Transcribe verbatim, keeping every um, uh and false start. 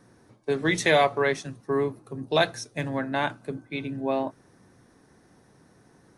The retail operations proved complex and were not competing well.